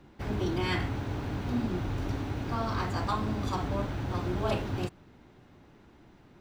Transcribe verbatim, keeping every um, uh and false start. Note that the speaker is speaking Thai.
ปีหน้าก็อาจจะต้องขอโทษน้องด้วยใน